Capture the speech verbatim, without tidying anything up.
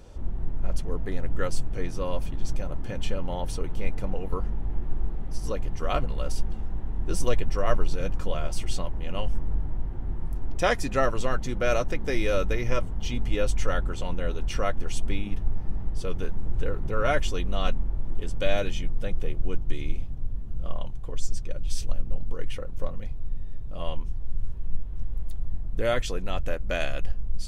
That's where being aggressive pays off. You just kind of pinch him off so he can't come over. This is like a driving lesson. This is like a driver's ed class or something, you know. Taxi drivers aren't too bad. I think they uh, they have G P S trackers on there that track their speed, so that they're they're actually not as bad as you'd think they would be. Um, of course, this guy just slammed on brakes right in front of me. Um, they're actually not that bad.